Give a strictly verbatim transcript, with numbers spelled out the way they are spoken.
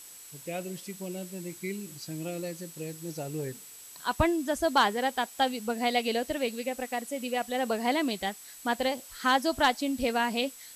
त्या दृष्टिकोनातून देखील संग्रहालयाचे प्रयत्न चालू आहेत. आपण जसं बाजारात आत्ता बघायला गेलो तर वेगवेगळ्या प्रकारचे दिवे आपल्याला बघायला मिळतात, मात्र हा जो प्राचीन ठेवा आहे